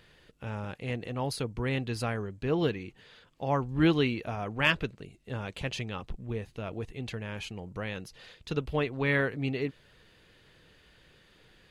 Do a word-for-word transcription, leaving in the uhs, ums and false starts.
uh, and, and also brand desirability are really uh, rapidly uh, catching up with uh, with international brands, to the point where, I mean, it